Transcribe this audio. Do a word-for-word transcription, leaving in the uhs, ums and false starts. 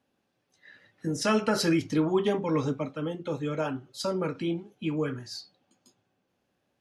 En Salta se distribuyen por los departamentos de Orán, San Martín y Güemes.